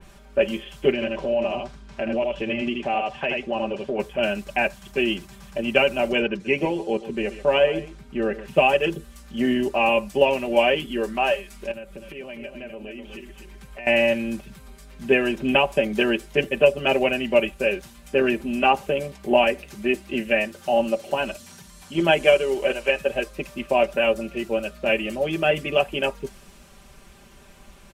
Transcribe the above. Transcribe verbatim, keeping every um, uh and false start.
that you stood in a corner and watched an IndyCar take one of the four turns at speed. And you don't know whether to giggle or to be afraid. You're excited. You are blown away. You're amazed. And it's a feeling that never leaves you. And there is nothing. There is. It doesn't matter what anybody says. There is nothing like this event on the planet. You may go to an event that has sixty-five thousand people in a stadium, or you may be lucky enough to